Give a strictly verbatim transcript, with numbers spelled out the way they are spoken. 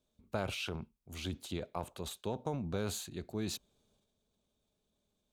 першим в житті автостопом без якоїсь